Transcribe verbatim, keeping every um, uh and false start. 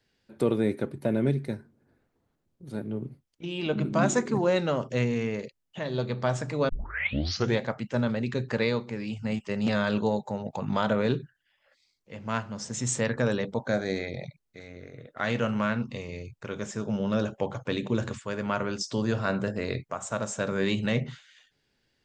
actor de Capitán América. O sea, no. Y lo que pasa es que, bueno, eh, lo que pasa es que, bueno, sería Capitán América, creo que Disney tenía algo como con Marvel. Es más, no sé si cerca de la época de eh, Iron Man, eh, creo que ha sido como una de las pocas películas que fue de Marvel Studios antes de pasar a ser de Disney.